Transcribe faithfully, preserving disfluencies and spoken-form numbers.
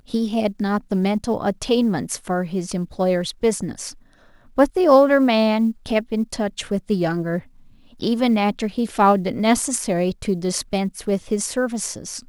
he had not the mental attainments for his employer's business. But the older man kept in touch with the younger, even after he found it necessary to dispense with his services.